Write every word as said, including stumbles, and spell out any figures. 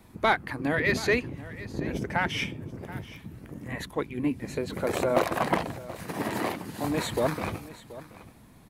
back, and there it is. See, there's the cache. Yeah, it's quite unique, this is, because uh, on this one